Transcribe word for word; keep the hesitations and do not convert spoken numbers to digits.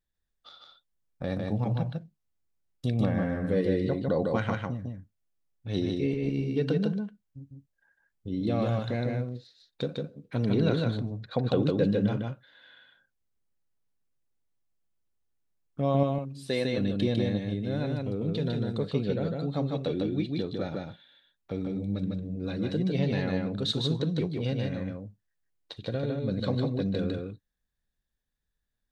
Thì anh cũng không thích. Nhưng mà về góc độ khoa học nha, thì cái giới tính đó, vì do thật ra kết anh nghĩ là không, không tự quyết định được đó. Nó sen này kia này thì nó ảnh hưởng, cho nên là có khi người đó cũng không có tự quyết được là ừ mình mình là giới tính như thế nào, mình có xu hướng tính dục như thế nào, thì cái đó mình không quyết định được.